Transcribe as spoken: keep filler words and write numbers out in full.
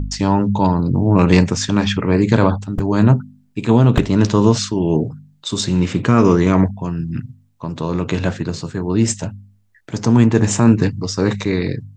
con una orientación ayurvédica era bastante buena y que bueno, que tiene todo su, su significado, digamos, con, con todo lo que es la filosofía budista. Pero está muy interesante, vos sabés que